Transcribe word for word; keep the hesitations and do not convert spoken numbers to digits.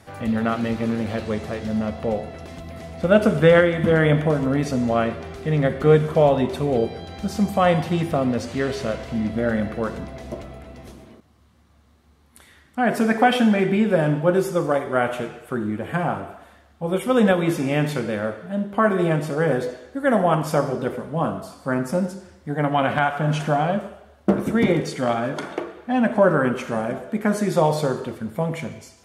and you're not making any headway tightening that bolt. So that's a very, very important reason why getting a good quality tool with some fine teeth on this gear set can be very important. All right, so the question may be then, what is the right ratchet for you to have? Well, there's really no easy answer there, and part of the answer is you're going to want several different ones. For instance, you're going to want a half inch drive, a three eighths drive, and a quarter inch drive, because these all serve different functions.